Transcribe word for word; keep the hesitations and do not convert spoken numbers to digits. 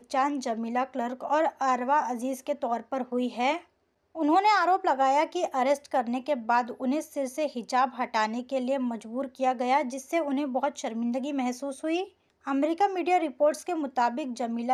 पहचान जमीला क्लर्क और अरवा अजीज़ के तौर पर हुई है। उन्होंने आरोप लगाया कि अरेस्ट करने के बाद उन्हें सिर से हिजाब हटाने के लिए मजबूर किया गया, जिससे उन्हें बहुत शर्मिंदगी महसूस हुई। अमेरिका मीडिया रिपोर्ट्स के मुताबिक जमीला